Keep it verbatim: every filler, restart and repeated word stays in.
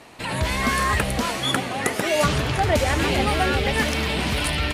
Uang kita udah diambil ya.